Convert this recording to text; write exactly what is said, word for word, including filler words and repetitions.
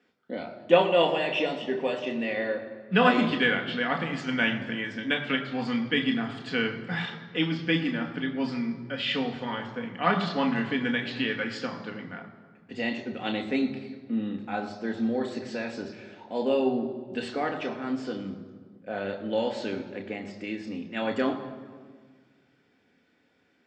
Yeah. Don't know if I actually answered your question there. No, I think I you did actually. I think it's the main thing, isn't it? Netflix wasn't big enough to. It was big enough, but it wasn't a surefire thing. I just wonder if in the next year they start doing that. Potential, and I think mm, as there's more successes, although the Scarlett Johansson uh, lawsuit against Disney. Now I don't